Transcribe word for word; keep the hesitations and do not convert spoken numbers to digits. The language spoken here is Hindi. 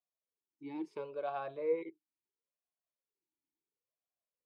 यार संग्रहालय